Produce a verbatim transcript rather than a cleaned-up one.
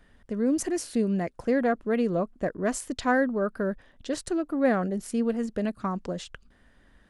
The rooms had assumed that cleared-up, ready look that rests the tired worker just to look around and see what has been accomplished.